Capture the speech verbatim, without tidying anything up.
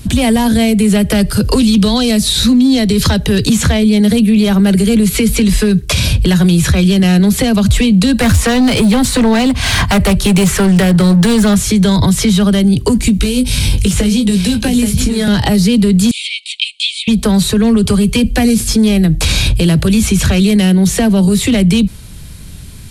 appelé à l'arrêt des attaques au Liban et a soumis à des frappes israéliennes régulières malgré le cessez-le-feu. L'armée israélienne a annoncé avoir tué deux personnes ayant, selon elle, attaqué des soldats dans deux incidents en Cisjordanie occupée. Il s'agit de deux Palestiniens âgés de dix-sept et dix-huit ans, selon l'autorité palestinienne. Et la police israélienne a annoncé avoir reçu la dé